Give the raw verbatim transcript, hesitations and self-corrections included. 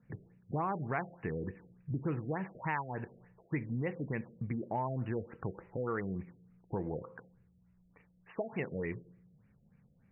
God rested because rest had significance beyond just preparing for work. Secondly,